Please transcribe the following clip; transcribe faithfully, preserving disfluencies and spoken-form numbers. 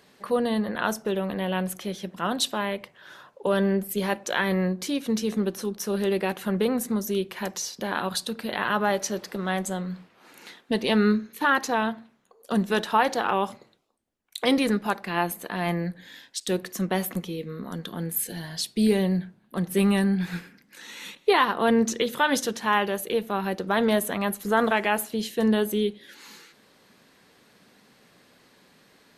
Diakonin in Ausbildung in der Landeskirche Braunschweig und sie hat einen tiefen, tiefen Bezug zu Hildegard von Bingens Musik, hat da auch Stücke erarbeitet, gemeinsam mit ihrem Vater und wird heute auch in diesem Podcast ein Stück zum Besten geben und uns äh, spielen und singen. Ja, und ich freue mich total, dass Eva heute bei mir ist, ein ganz besonderer Gast, wie ich finde. Sie